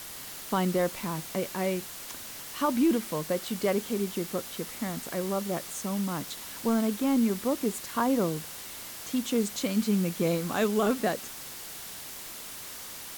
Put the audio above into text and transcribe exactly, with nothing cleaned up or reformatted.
find their path. I, I, how beautiful that you dedicated your book to your parents. I love that so much. Well, and again, your book is titled Teachers Changing the Game. I love that.